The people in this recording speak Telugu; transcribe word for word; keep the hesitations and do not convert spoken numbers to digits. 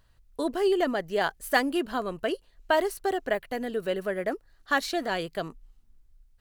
ఉభయుల మధ్య సంఘీభావంపై పరస్పర ప్రకటనలు వెలువడడం హర్షదాయకం.